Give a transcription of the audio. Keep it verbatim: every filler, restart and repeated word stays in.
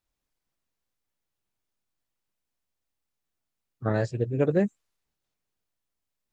हाँ, ऐसे करके कर दे।